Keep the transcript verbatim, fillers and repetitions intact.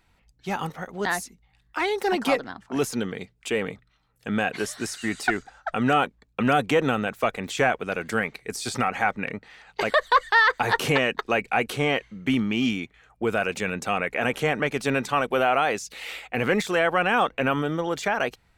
Yeah, on part. What's no, I ain't gonna I get. Listen to me, Jamie, and Matt. This this for you too. I'm not. I'm not getting on that fucking chat without a drink. It's just not happening. Like, I can't. Like, I can't be me without a gin and tonic, and I can't make a gin and tonic without ice. And eventually, I run out, and I'm in the middle of chat. I.